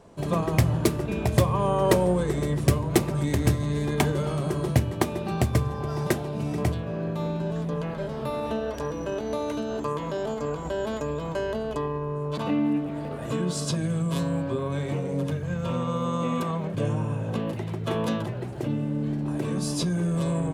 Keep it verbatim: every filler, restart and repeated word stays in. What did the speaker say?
Far, far away from here. I used to believe in God. I used to